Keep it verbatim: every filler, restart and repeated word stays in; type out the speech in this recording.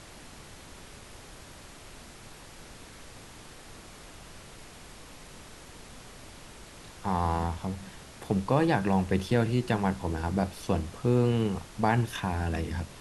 อ๋อครับผมก็อยากลองไปเที่ยวที่จังหวัดผมนะครับแบบสวนผึ้งบ้านคาอะไรอย่างเงี้ยครับ